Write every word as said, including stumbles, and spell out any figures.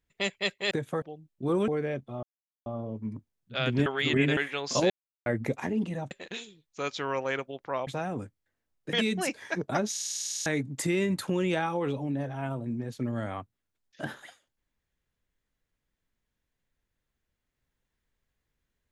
The first one. What was for that? Uh, um, uh, the Korean original sin. Oh, I didn't get up. Such a relatable problem. Island. The kids, I was like ten, twenty hours on that island messing around.